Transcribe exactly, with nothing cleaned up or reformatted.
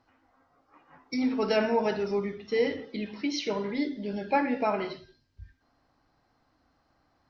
Ivre d'amour et de volupté, il prit sur lui de ne pas lui parler.